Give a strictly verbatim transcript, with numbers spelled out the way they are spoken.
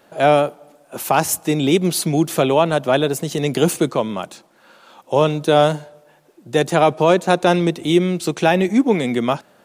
er fast den Lebensmut verloren hat, weil er das nicht in den Griff bekommen hat. Und äh, der Therapeut hat dann mit ihm so kleine Übungen gemacht.